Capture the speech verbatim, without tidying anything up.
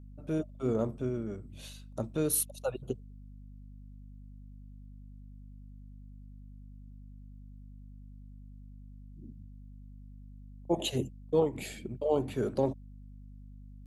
Un peu, heu, un peu un peu soft avec tes OK, donc donc heu, donc